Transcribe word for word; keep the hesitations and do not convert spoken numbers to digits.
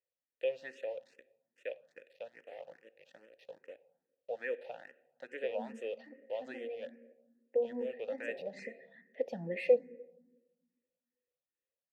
但是小小小小女孩或者女生有小传，我没有看，它就叫王子、嗯、王子与女人。不，他讲的是他讲的是